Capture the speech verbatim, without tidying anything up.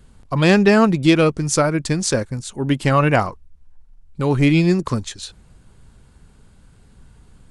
A man down to get up inside of ten seconds or be counted out. No hitting in the clinches.